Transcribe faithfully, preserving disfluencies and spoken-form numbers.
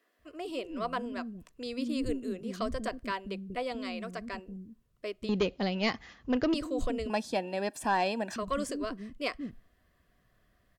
ไม่เห็นว่ามันแบบมีวิธีอื่นๆที่เขาจะจัดการเด็กได้ยังไงนอกจากการไปตีเด็กอะไรเงี้ยมันก็มีครูคนนึงมาเขียนในเว็บไซต์เหมือนเขาก็รู้สึกว่าเนี่ย